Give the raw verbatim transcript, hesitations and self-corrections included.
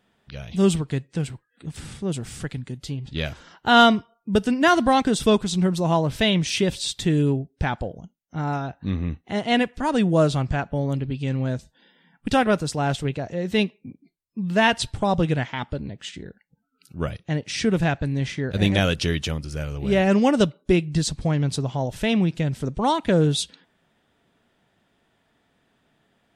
guy. Those were good. Those were those were freaking good teams. Yeah. Um, but the, now the Broncos' focus in terms of the Hall of Fame shifts to Pat Bowlen. Uh, mm-hmm. and, and it probably was on Pat Bowlen to begin with. We talked about this last week. I, I think that's probably going to happen next year. Right. And it should have happened this year. I think and, now that Jerry Jones is out of the way. Yeah, and one of the big disappointments of the Hall of Fame weekend for the Broncos